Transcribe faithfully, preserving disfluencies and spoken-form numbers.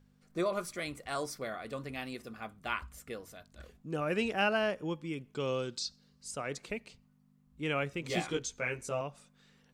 They all have strengths elsewhere. I don't think any of them have that skill set, though. No, I think Ella would be a good sidekick. You know, I think yeah. she's good to bounce off.